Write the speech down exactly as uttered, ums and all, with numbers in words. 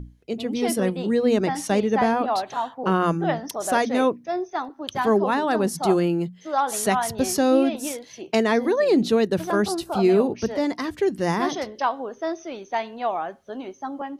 interviews that I really am excited about. Um, side note, for a while I was doing sex episodes, and I really enjoyed the first few, but then after that,